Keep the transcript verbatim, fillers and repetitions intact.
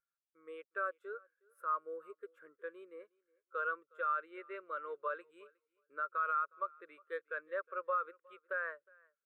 Meta च सामूहिक छंटनी ने कर्मचारियें दे मनोबल गी नकारात्मक तरीके कन्नै प्रभावित कीता ऐ।